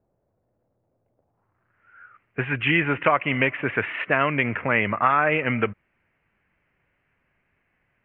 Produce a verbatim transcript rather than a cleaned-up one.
This is Jesus talking, makes this astounding claim. I am the